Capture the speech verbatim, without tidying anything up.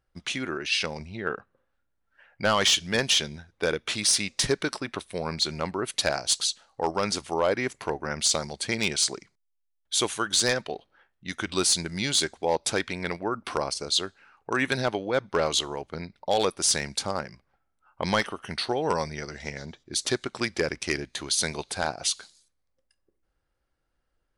computer as shown here. Now I should mention that a P C typically performs a number of tasks or runs a variety of programs simultaneously. So for example, you could listen to music while typing in a word processor, or even have a web browser open all at the same time. A microcontroller, on the other hand, is typically dedicated to a single task.